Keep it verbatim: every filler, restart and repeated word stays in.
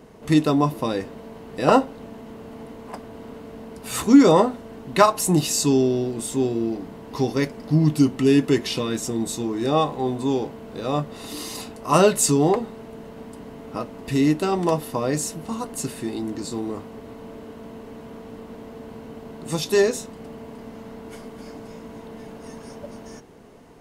Peter Maffay. Ja? Früher gab es nicht so, so korrekt gute Playback-Scheiße und so, ja, und so, ja. Also hat Peter Maffays Warze für ihn gesungen. Du verstehst?